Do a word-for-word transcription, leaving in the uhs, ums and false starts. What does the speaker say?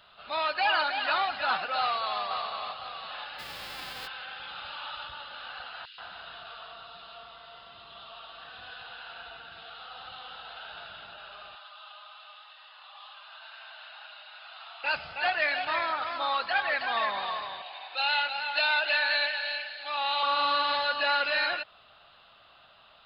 مادرم یا زهرا، بستر ما مادر ما، بستر